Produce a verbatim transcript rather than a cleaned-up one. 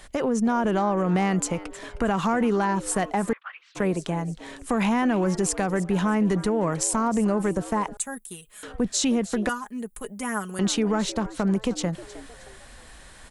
It was not at all romantic, but a hearty laugh set everybody straight again, for Hannah was discovered behind the door, sobbing over the fat turkey, which she had forgotten to put down when she rushed up from the kitchen.